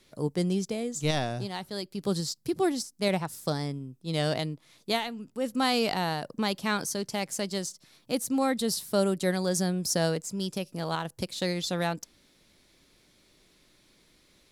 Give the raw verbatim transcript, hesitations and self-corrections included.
open these days. Yeah. You know, I feel like people just people are just there to have fun, you know, and yeah, and with my uh my account Sotex, I just it's more just photojournalism, so it's me taking a lot of pictures around